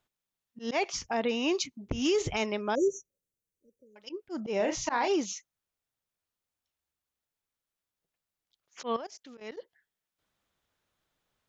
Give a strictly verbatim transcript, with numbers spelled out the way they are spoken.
Let's arrange these animals according to their size. First, we'll